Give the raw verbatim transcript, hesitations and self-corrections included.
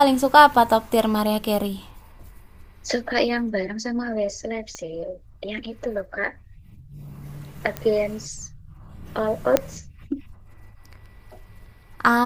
Paling suka apa top tier Mariah Carey? Suka yang bareng sama Westlife sih. Yang itu loh Kak. Against All Odds.